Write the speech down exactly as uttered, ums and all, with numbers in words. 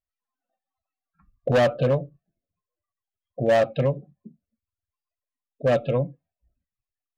cuatro, cuatro, cuatro,